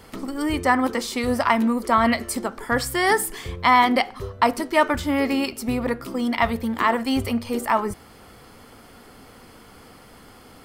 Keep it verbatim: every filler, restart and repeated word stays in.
Completely done with the shoes, I moved on to the purses, and I took the opportunity to be able to clean everything out of these in case I was